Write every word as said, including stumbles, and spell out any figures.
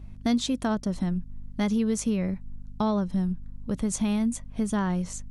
Then she thought of him, that he was here, all of him, with his hands, his eyes,